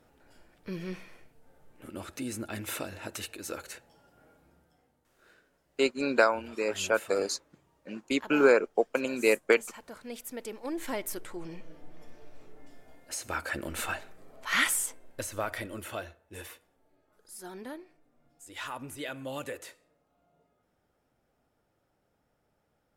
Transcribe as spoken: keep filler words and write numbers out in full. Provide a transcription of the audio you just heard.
Mhm. Nur noch diesen einen Fall, hatte ich gesagt. Taking down their shutters and people Aber were opening das, their bed. Das hat doch nichts mit dem Unfall zu tun. Es war kein Unfall. Was? Es war kein Unfall, Liv. Sondern? Sie haben sie ermordet.